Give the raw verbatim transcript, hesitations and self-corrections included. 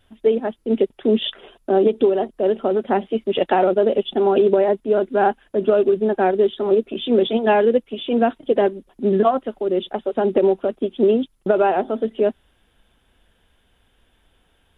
هسته‌ای هستیم که توش یک دولت‌دار تازه تأسیس میشه، قرارداد اجتماعی باید بیاد و جایگزین قرارداد اجتماعی پیشین بشه. این قرارداد پیشین وقتی که در ذات خودش اساساً دموکراتیک نیست و بر اساس سیاست